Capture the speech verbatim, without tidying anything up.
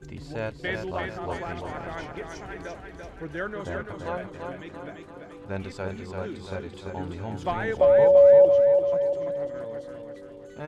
Set slash for their no circles then decide to select to set it to only home screen.